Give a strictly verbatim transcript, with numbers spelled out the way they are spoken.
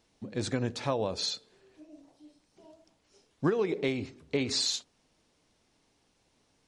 is going to tell us really a, a